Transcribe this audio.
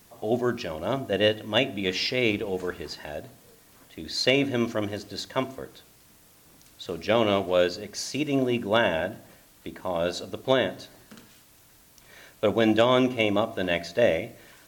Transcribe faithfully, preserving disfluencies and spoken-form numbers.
over Jonah, that it might be a shade over his head, to save him from his discomfort. So Jonah was exceedingly glad because of the plant. But when dawn came up the next day,